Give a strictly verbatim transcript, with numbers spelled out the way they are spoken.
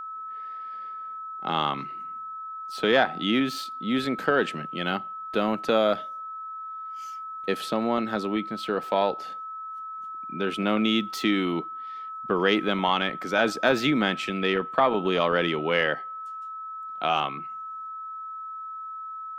Um, so yeah, use use encouragement. You know, don't. Uh, if someone has a weakness or a fault, there's no need to berate them on it, because as as you mentioned, they are probably already aware. Um,